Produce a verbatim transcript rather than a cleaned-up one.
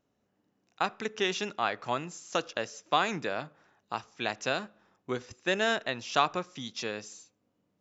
Application icons such as Finder are flatter, with thinner and sharper features.